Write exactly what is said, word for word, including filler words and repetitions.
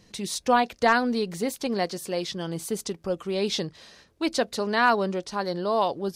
to strike down the existing legislation on assisted procreation, which up till now under Italian law was